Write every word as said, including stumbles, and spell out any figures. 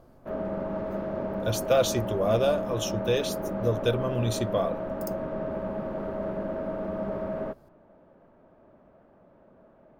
Està situada al sud-est del terme municipal.